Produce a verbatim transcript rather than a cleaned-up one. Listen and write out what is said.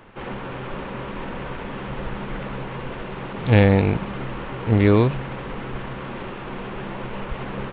and view